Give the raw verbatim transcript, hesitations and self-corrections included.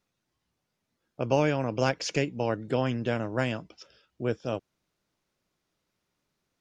A boy on a black skateboard going down a ramp with a